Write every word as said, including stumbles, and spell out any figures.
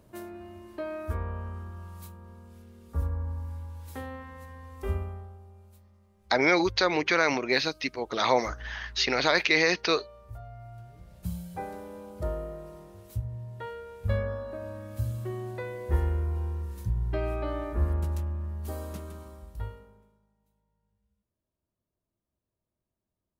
A mí me gustan mucho las hamburguesas tipo Oklahoma. Si no sabes qué es esto,